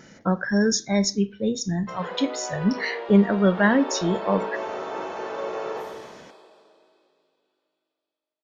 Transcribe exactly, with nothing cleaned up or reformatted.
occurs as replacement of gypsum in a variety of